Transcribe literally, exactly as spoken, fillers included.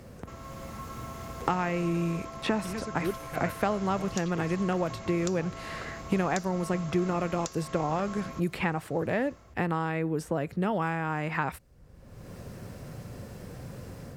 I just, I, I fell in love with him, and I didn't know what to do, and, you know, everyone was like, do not adopt this dog, you can't afford it, and I was like, no, I, I have